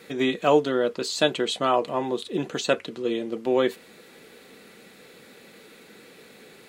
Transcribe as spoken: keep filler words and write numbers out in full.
The elder at the center smiled almost imperceptibly, and the boy